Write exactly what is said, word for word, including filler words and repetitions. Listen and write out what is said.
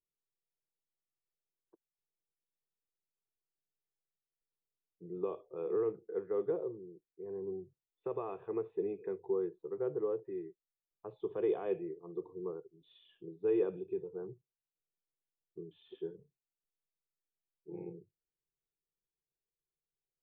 لا، الرج- الرجاء يعني من سبع خمس سنين كان كويس. الرجاء دلوقتي حاسه فريق عادي عندكم في المغرب، مش مش زي قبل كده، فاهم؟ مش. مم.